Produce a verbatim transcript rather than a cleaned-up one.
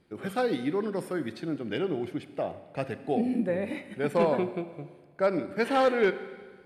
회사의 일원으로서의 위치는 좀 내려놓으시고 싶다가 됐고 네. 그래서 그러니까 회사를